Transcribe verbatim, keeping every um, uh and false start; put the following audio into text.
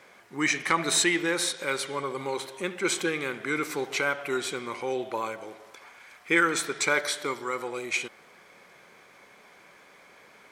We should come to see this as one of the most interesting and beautiful chapters in the whole Bible. Here is the text of Revelation.